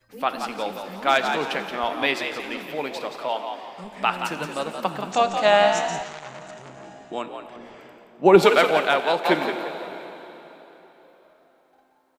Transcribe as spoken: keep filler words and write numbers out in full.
Fantasy Golf. Guys, go check them out. Amazing company, four links dot com. Back to the motherfucking podcast. One. What is up, everyone? Uh, welcome.